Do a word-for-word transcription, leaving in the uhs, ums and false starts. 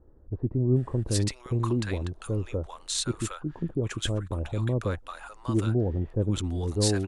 The sitting room contained, sitting room only, contained one only one sofa, which was frequently which occupied, was frequently by, her occupied by her mother, who was more than seventy years old.